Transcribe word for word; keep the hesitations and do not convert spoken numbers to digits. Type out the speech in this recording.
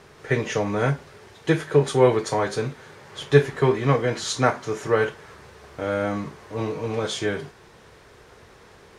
pinch on there. It's difficult to over tighten. It's difficult, you're not going to snap the thread um, un unless you